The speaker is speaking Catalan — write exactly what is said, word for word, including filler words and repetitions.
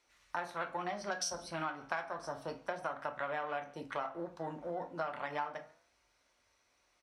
Es reconeix l'excepcionalitat als efectes del que preveu l'article u punt u del Reial Decret